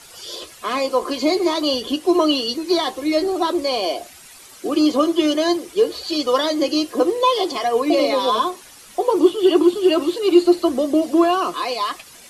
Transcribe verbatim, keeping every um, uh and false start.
아이고 그 세상에 귓구멍이 인지야 뚫렸는갑네. 우리 손주는 역시 노란색이 겁나게 잘 어울려요. 어머, 어머 무슨 소리야 무슨 소리야 무슨 일이 있었어? 뭐 뭐 뭐야? 아야